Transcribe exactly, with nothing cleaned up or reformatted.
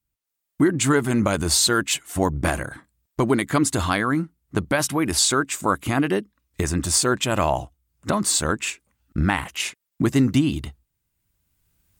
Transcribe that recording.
We're driven by the search for better. But when it comes to hiring, the best way to search for a candidate isn't to search at all. Don't search. Match with Indeed.